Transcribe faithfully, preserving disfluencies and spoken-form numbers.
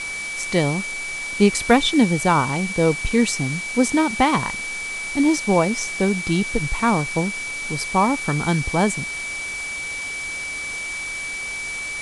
Still, the expression of his eye, though piercing, was not bad, and his voice, though deep and powerful, was far from unpleasant.